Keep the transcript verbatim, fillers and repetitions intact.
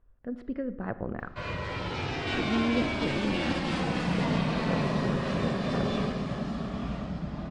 Don't speak of the Bible now.